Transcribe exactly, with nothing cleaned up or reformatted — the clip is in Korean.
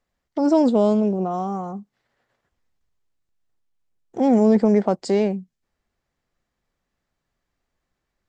삼성 좋아하는구나. 응, 오늘 경기 봤지.